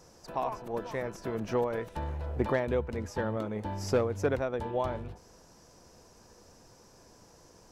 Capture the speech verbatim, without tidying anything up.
It's possible a chance to enjoy the grand opening ceremony. So instead of having one